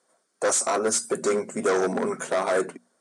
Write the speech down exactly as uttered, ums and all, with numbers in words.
Das alles bedingt wiederum Unklarheit